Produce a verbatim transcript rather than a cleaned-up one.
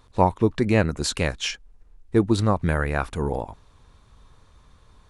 Locke looked again at the sketch. It was not Mary after all.